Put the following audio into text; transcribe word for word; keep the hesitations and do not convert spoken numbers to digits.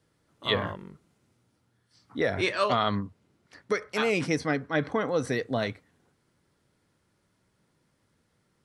Yeah. Um, yeah. yeah oh, um, but in uh, any case, my, my point was that, like,